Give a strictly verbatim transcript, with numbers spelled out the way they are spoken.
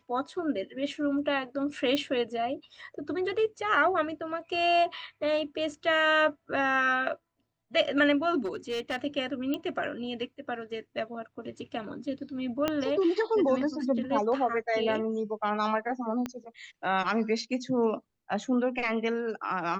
পছন্দের বেশ রুমটা একদম ফ্রেশ হয়ে যায়। তো তুমি যদি চাও আমি তোমাকে এই পেজটা মানে বলবো যে এটা থেকে তুমি নিতে পারো, নিয়ে দেখতে পারো যে ব্যবহার করে যে কেমন, যেহেতু তুমি বললে আচ্ছা, তুমি যখন যে তুমি বলতেছো যে হোস্টেলে ভালো হবে থাকে। তাইলে আমি নিবো, কারণ আমার কাছে মনে হচ্ছে যে আহ, আমি বেশ কিছু আহ, সুন্দর ক্যান্ডেল